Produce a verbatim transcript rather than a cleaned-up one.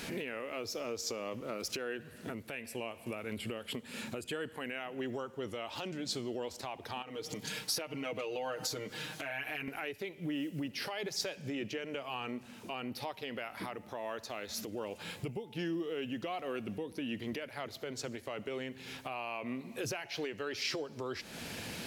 you know, as, as, uh, as Jerry, and thanks a lot for that introduction. As Jerry pointed out, we work with uh, hundreds of the world's top economists and seven Nobel laureates, and uh, and I think we we try to set the agenda on on talking about how to prioritize the world. The book you uh, you got, or the book that you can get, How to Spend seventy-five billion dollars, um, is actually a very short version.